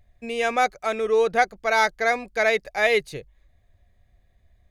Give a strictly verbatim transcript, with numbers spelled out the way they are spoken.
नियमक अनुरोधक पराक्रम करैत अछि।